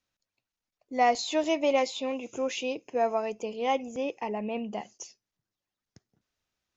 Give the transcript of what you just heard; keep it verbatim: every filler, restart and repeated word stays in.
La surélévation du clocher peut avoir été réalisée à la même date.